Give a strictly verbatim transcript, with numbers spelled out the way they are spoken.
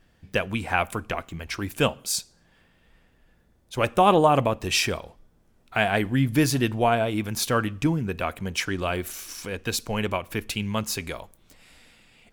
that we have for documentary films. So I thought a lot about this show. I, I revisited why I even started doing the Documentary Life at this point about fifteen months ago.